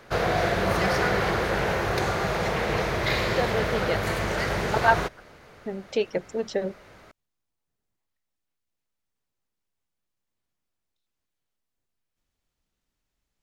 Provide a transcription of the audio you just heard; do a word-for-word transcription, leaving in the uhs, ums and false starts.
चलो ठीक है। अब आप। हम्म, ठीक है, पूछो।